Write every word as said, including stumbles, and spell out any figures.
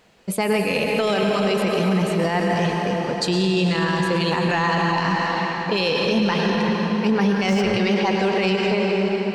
A pesar de que todo el mundo dice que es una ciudad este, cochina, se ven las ratas, eh, es mágica, es mágica desde que ves la Torre Eiffel.